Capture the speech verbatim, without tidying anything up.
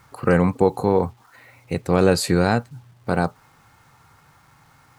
correr un poco eh, toda la ciudad para